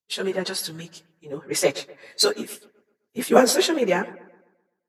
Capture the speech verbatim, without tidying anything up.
social media just to make, you know, research. So if, if you are on social media